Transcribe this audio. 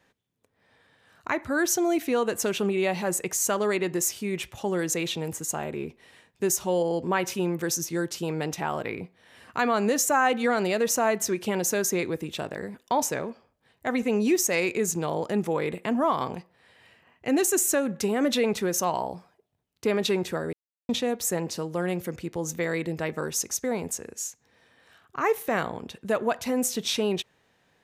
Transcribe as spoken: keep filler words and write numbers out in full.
I personally feel that social media has accelerated this huge polarization in society, this whole my team versus your team mentality. I'm on this side, you're on the other side, so we can't associate with each other. Also, everything you say is null and void and wrong. And this is so damaging to us all, damaging to our relationships and to learning from people's varied and diverse experiences. I've found that what tends to change